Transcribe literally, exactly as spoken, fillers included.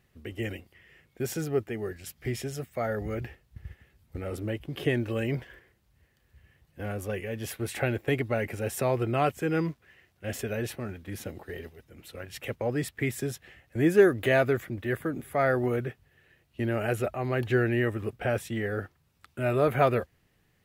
beginning. This is what they were, just pieces of firewood when I was making kindling. And I was like, I just was trying to think about it because I saw the knots in them. And I said, I just wanted to do something creative with them. So I just kept all these pieces. And these are gathered from different firewood, you know, as a, on my journey over the past year. And I love how they're